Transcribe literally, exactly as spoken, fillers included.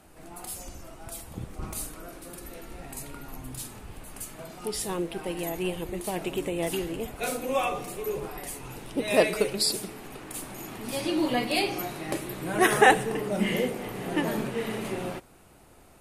ये शाम की तैयारी, यहाँ पे पार्टी की तैयारी हो रही है।